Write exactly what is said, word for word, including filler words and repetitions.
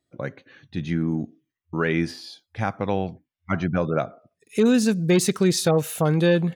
Like, did you raise capital? How'd you build it up? It was basically self-funded.